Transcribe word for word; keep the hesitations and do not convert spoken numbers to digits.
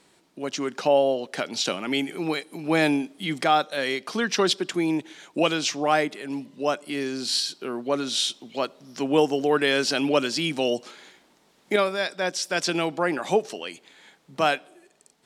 what you would call cut in stone. I mean, when you've got a clear choice between what is right and what is, or what is what the will of the Lord is and what is evil, you know, that that's that's a no-brainer, hopefully. But